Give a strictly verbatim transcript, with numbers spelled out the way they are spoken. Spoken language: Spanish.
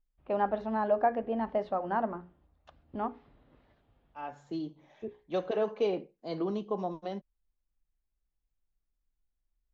que una persona loca que tiene acceso a un arma, ¿no? Así. Yo creo que el único momento